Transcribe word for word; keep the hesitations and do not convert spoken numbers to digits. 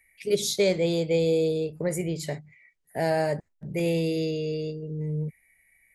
cliché, dei, dei- come si dice? Eh, dei,